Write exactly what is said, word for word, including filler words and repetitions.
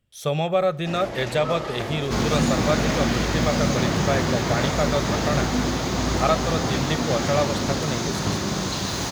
ସୋମବାର ଦିନ ଏଯାବତ୍ ଏହି ଋତୁର ସର୍ବାଧିକ ବୃଷ୍ଟିପାତ କରିଥିବା ଏକ ପାଣିପାଗ ଘଟଣା ଭାରତର ଦିଲ୍ଲୀକୁ ଅଚଳାବସ୍ଥାକୁ ନେଇ ଆସିଛି ।